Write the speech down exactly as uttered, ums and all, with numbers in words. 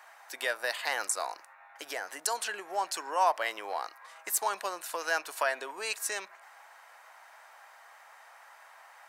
to get their hands on. Again, they don't really want to rob anyone. It's more important for them to find the victim